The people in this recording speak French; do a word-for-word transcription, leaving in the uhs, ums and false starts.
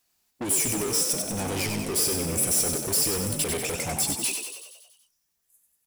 Au sud-ouest, la région possède une façade océanique avec l'Atlantique.